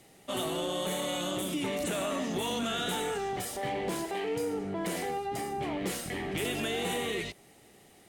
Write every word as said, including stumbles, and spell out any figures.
Woman, give me